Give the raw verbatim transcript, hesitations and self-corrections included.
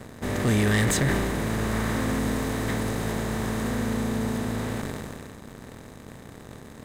Will you answer?